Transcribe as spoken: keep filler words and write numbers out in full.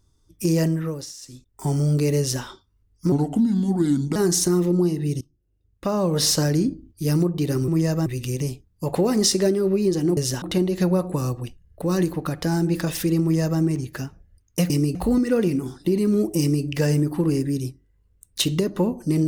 Ian Ross Omungereza. Mu lukumi mu lwenda nsanvu mu ebiri Paul Sali yamuddira mu yaba bigere okuwanyisiganya obuyinza n'okutendekebwa kwabwe kwali ku katambi ka firimu y'Abamerika. Emikuumiro lino lirimu emigga emikulu ebiri, Kidepo ne